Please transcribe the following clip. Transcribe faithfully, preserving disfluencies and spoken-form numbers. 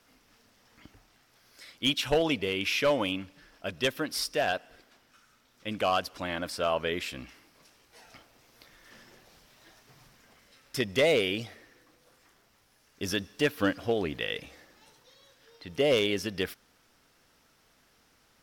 Each holy day showing a different step in God's plan of salvation. Today is a different holy day. Today is a different